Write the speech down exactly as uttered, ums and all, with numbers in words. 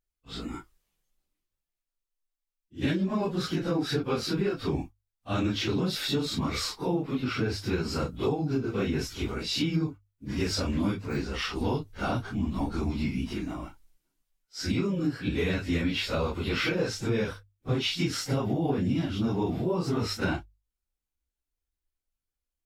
Я немало поскитался по свету, а началось все с морского путешествия задолго до поездки в Россию, где со мной произошло так много удивительного. С юных лет я мечтал о путешествиях, почти с того нежного возраста,